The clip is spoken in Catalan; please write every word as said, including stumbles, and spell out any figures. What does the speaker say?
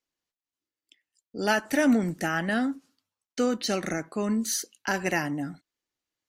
La tramuntana tots els racons agrana.